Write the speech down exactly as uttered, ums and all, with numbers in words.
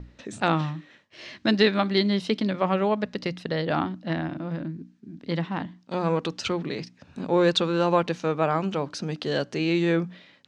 Ja. Men du, man blir nyfiken nu. Vad har Robert betytt för dig då eh, i det här? Ja, han har varit otrolig. Och jag tror vi har varit det för varandra också mycket i att det är ju